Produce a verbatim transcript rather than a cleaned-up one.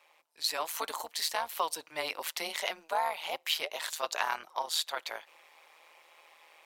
zelf voor de groep te staan? Valt het mee of tegen? En waar heb je echt wat aan als starter?